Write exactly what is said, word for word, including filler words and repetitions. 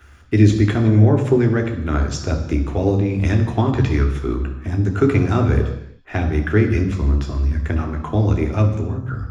It is becoming more fully recognized that the quality and quantity of food and the cooking of it have a great influence on the economic quality of the worker.